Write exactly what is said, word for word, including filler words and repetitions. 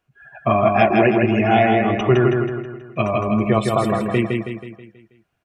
uh, at Right Wing A I on Twitter. Uh, you can also find me on Facebook.